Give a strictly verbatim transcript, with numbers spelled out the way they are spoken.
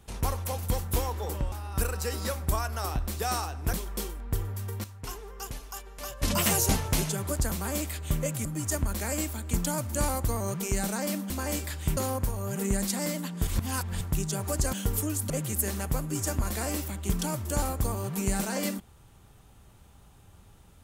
Kocha Mike, ekipicha makaifa kitop doko kia rhyme Mike, topori ya China. Kichwa kocha full stop, ekitena pampicha makaifa kitop doko kia rhyme.